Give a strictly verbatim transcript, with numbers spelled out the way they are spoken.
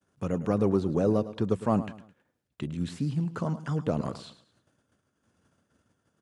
but our brother was well up to the front. Did you see him come out on us?"